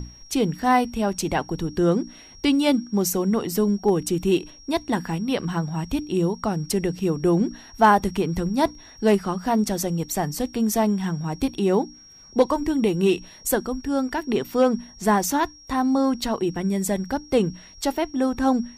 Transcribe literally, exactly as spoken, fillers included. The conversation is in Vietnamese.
triển khai theo chỉ đạo của Thủ tướng. Tuy nhiên, một số nội dung của chỉ thị, nhất là khái niệm hàng hóa thiết yếu còn chưa được hiểu đúng và thực hiện thống nhất, gây khó khăn cho doanh nghiệp sản xuất kinh doanh hàng hóa thiết yếu. Bộ Công Thương đề nghị Sở Công Thương các địa phương rà soát, tham mưu cho Ủy ban Nhân dân cấp tỉnh cho phép lưu thông